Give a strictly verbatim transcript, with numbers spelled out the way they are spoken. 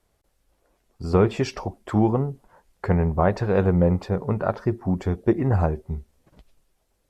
Solche Strukturen können weitere Elemente und Attribute beinhalten.